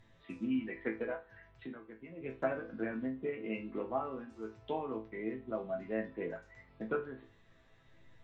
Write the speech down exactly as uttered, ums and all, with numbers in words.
civil, etcétera, sino que tiene que estar realmente englobado dentro de todo lo que es la humanidad entera. Entonces,